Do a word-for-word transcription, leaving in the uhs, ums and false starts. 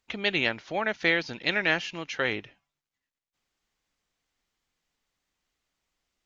Committee on Foreign Affairs and International Trade.